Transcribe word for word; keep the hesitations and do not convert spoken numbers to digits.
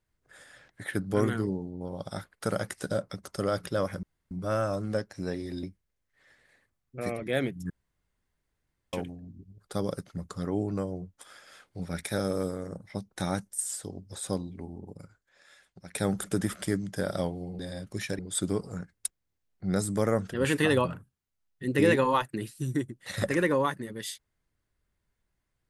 فكرة انا برضو أكتر أكتر أكتر أكلة بحبها عندك زي اللي اه فكرة جامد. أو طبقة مكرونة و- وبعد كده حط عدس وبصل و- وبعد كده ممكن تضيف كبدة أو كشري وصدق. الناس بره يا باشا متبقاش انت كده جو... فاهمة انت كده إيه. جوعتني. انت كده جوعتني يا باشا.